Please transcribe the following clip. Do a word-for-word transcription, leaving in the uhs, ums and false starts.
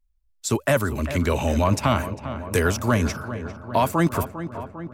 so everyone can go home on time. There's Grainger, offering... Prof-